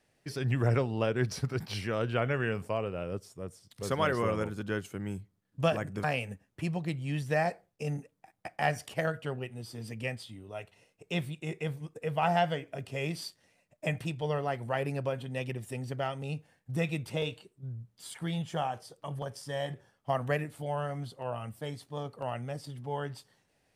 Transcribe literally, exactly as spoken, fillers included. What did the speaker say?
You said you write a letter to the judge. I never even thought of that. That's that's, that's somebody wrote a letter to the judge for me. But like the, Ryan, people could use that in as character witnesses against you. Like if if if I have a, a case and people are like writing a bunch of negative things about me, they could take screenshots of what's said on Reddit forums or on Facebook or on message boards